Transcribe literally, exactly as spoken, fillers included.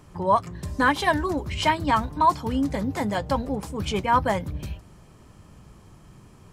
国拿着鹿、山羊、猫头鹰等等的动物复制标本。